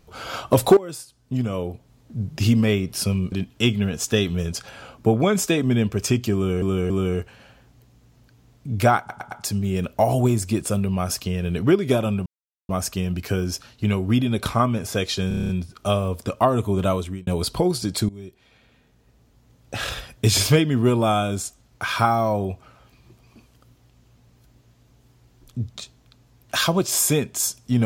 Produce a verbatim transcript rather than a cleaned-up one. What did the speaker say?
Of course, you know, he made some ignorant statements, but one statement in particular got to me and always gets under my skin. And it really got under my skin because, you know, reading the comment section of the article that I was reading that was posted to it, it just made me realize how how much sense, you know,